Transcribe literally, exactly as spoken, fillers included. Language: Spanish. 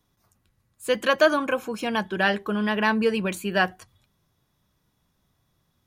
Se trata de un refugio natural con una gran biodiversidad.